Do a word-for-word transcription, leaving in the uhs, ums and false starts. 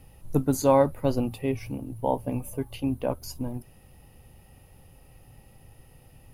The bizarre presentation involving thirteen ducks in an